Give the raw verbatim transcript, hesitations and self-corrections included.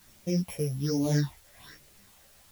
into your